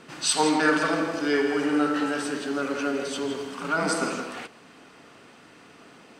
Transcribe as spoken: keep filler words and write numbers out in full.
соның барлығын ойынатын нәрсе жаңағы жаңа соны қараңыздар.